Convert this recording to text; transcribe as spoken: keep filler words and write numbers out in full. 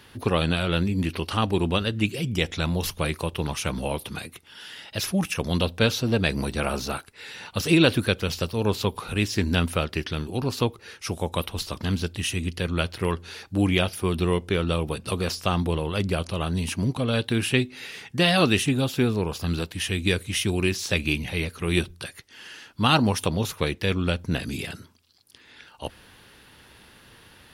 Ukrajna ellen indított háborúban eddig egyetlen moszkvai katona sem halt meg. Ez furcsa mondat persze, de megmagyarázzák. Az életüket vesztett oroszok részint nem feltétlenül oroszok, sokakat hoztak nemzetiségi területről, Burjátföldről például, vagy Dagesztánból, ahol egyáltalán nincs munkalehetőség, de az is igaz, hogy az orosz nemzetiségiek is jó részt szegény helyekről jöttek. Már most a moszkvai terület nem ilyen.